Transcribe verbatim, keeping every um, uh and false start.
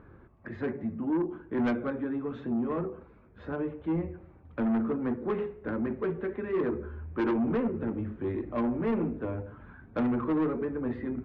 esa actitud en la cual yo digo, Señor, ¿sabes qué? A lo mejor me cuesta, me cuesta creer, pero aumenta mi fe, aumenta, a lo mejor de repente me siento